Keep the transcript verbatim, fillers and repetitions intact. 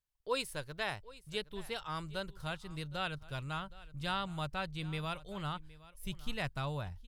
होई सकदा ऐ जे तुसें आमदन-खर्च निर्धारत करना जां मता ज़िम्मेवार होना सिक्खी लैता होऐ।